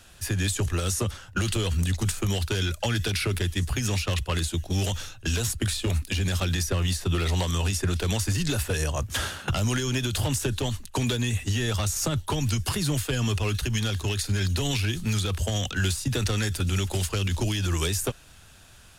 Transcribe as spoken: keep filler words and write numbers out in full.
Décédé sur place. L'auteur du coup de feu mortel en état de choc a été pris en charge par les secours. L'inspection générale des services de la gendarmerie s'est notamment saisie de l'affaire. Un Moléonais de trente-sept ans, condamné hier à cinq ans de prison ferme par le tribunal correctionnel d'Angers, nous apprend le site internet de nos confrères du Courrier de l'Ouest.